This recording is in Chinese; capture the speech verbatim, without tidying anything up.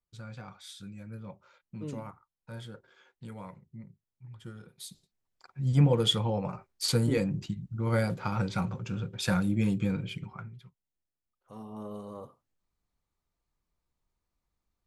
山下十年那种那么抓，嗯但是你往嗯就是 emo 的时候嘛，深夜嗯你听，你会发现它很上头，就是想一遍一遍的循环那种。啊。